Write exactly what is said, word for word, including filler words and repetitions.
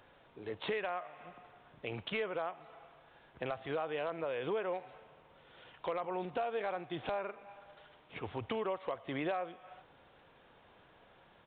lechera, en quiebra, en la ciudad de Aranda de Duero, con la voluntad de garantizar su futuro, su actividad